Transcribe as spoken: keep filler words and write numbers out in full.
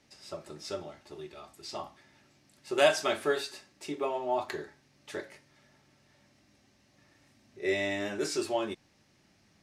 something similar to lead off the song. So that's my first T-Bone Walker trick. And this is one